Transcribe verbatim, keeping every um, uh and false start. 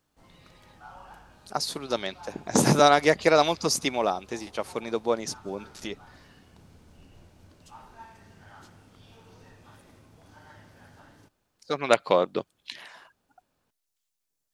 Assolutamente, è stata una chiacchierata molto stimolante, sì, ci ha fornito buoni spunti. Sono d'accordo.